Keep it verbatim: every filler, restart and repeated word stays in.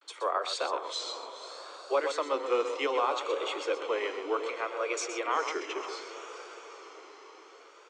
for ourselves? What are some of the theological issues at play in working on legacy in our churches?